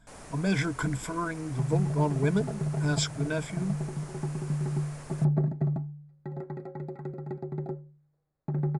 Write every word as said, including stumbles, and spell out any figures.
A measure conferring the vote on women? Asked the nephew.